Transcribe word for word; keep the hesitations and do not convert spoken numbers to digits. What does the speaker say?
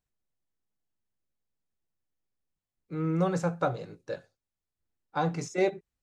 Mhmm, non esattamente, anche se